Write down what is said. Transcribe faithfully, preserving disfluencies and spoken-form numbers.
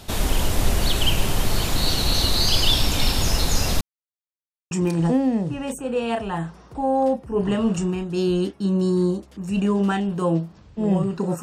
jumɛn la i bɛ C D R la ko problème jumɛn bɛ i ni video man dɔn o tɔgɔ